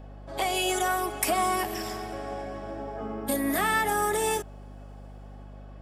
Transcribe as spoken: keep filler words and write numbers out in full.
And you don't care, and I